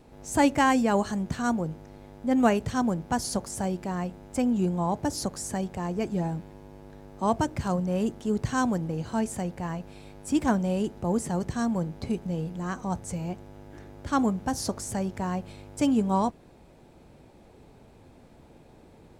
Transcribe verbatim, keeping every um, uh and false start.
世界又恨他們，因為他們不屬世界，正如我不屬世界一樣。我不求你叫他們離開世界，只求你保守他們脫離那惡者。他們不屬世界，正如我